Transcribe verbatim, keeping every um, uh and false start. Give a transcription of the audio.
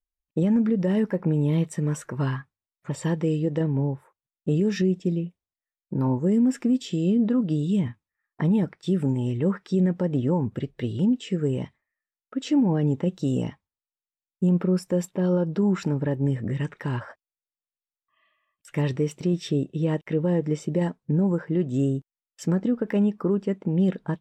Я наблюдаю, как меняется Москва, фасады ее домов, ее жители. Новые москвичи другие. Они активные, легкие на подъем, предприимчивые. Почему они такие? Им просто стало душно в родных городках. С каждой встречей я открываю для себя новых людей, смотрю, как они крутят мир от